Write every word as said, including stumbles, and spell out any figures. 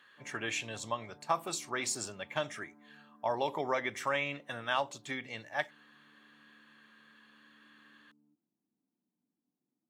Tradition is among the toughest races in the country. Our local rugged terrain and an altitude in excess